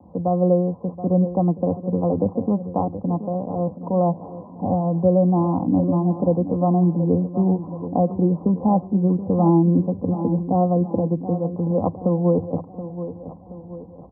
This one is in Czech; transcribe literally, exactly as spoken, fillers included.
se bavili se studentkami, které studovali deset let zpátky na té škole, byli na normálně kreditovaném výjezdu, který je součástí vyučování, za který se dostávají kredity za to, že absolvujete.